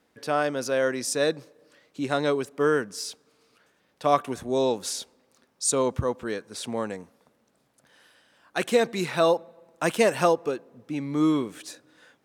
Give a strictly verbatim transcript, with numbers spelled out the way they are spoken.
Time, as I already said, he hung out with birds, talked with wolves. So appropriate this morning. I can't be help. I can't help but be moved